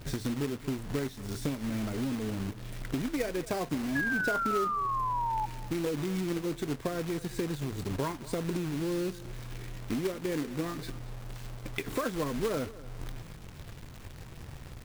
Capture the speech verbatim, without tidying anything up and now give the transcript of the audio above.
to some bulletproof braces or something, man, like Wonder Woman. Cause you be out there talking, man. You be talking to, you know, do you want to go to the projects? They said this was the Bronx, I believe it was. And you out there in the Bronx. First of all, bruh,